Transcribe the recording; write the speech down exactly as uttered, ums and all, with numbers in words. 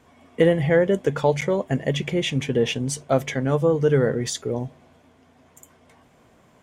It inherited the cultural and education traditions of Turnovo Literary School.